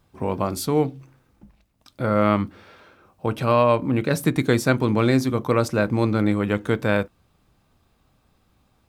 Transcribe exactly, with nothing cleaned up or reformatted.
van szó. Öm, hogyha mondjuk esztétikai szempontból nézzük, akkor azt lehet mondani, hogy a kötet